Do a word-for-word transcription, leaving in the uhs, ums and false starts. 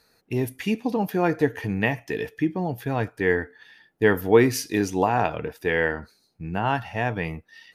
If people don't feel like they're connected, if people don't feel like their their voice is loud, if they're not having